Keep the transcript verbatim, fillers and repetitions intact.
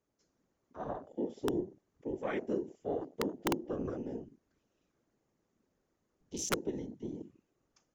are also provided for total permanent disability.